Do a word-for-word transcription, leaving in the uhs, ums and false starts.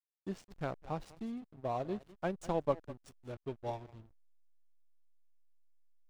ist Herr Pasti wahrlich ein Zauberkünstler geworden.